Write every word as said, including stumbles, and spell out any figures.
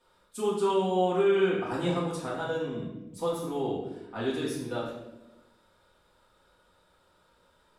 조절을 많이 하고 잘하는 선수로 알려져 있습니다.